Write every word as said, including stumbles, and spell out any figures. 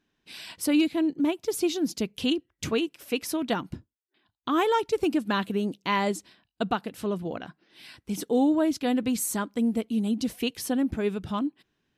So you can make decisions to keep, tweak, fix or dump. I like to think of marketing as a bucket full of water. There's always going to be something that you need to fix and improve upon.